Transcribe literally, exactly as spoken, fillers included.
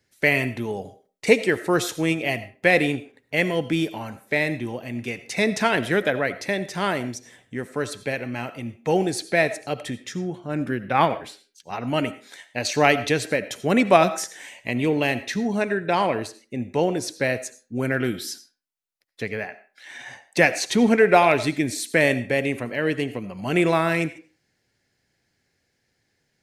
FanDuel. Take your first swing at betting M L B on FanDuel and get ten times, you heard that right, ten times your first bet amount in bonus bets up to two hundred dollars. It's a lot of money. That's right, just bet twenty bucks and you'll land two hundred dollars in bonus bets, win or lose. Check it out. That's two hundred dollars you can spend betting from everything from the money line,